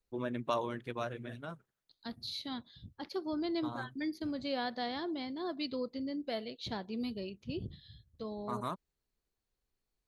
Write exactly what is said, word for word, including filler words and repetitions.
Women empowerment के बारे में, है ना। अच्छा। अच्छा, वुमेन हाँ एम्पावरमेंट से मुझे याद आया, मैं ना अभी दो तीन दिन पहले एक शादी में गई थी। तो हाँ हाँ।